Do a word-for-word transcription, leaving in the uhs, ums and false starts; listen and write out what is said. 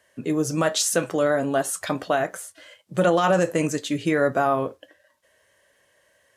It was much simpler and less complex. But a lot of the things that you hear about